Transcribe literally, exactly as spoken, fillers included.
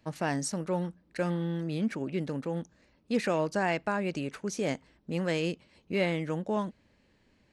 反送中争民主运动中，一首在八月底出现，名为《愿荣光》